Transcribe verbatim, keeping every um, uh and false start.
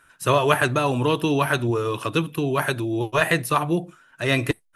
سواء واحد بقى ومراته، واحد وخطيبته، واحد وواحد صاحبه، ايا كان.